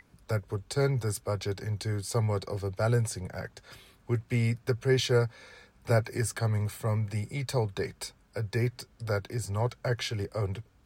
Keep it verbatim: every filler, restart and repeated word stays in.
that would turn this budget into somewhat of a balancing act would be the pressure that is coming from the e-toll debt, a debt that is not actually owned